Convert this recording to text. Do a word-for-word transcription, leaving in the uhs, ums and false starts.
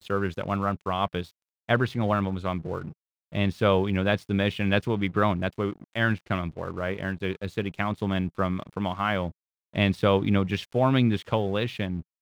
conservatives that want to run for office, every single one of them was on board. And so, you know, that's the mission. That's what we've grown. That's why Aaron's come on board, right? Aaron's a, a city councilman from, from Ohio. And so, you know, just forming this coalition